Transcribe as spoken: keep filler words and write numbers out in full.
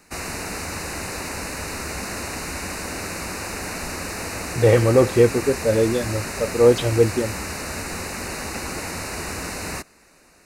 Dejémoslo quieto que está leyendo, está aprovechando el tiempo.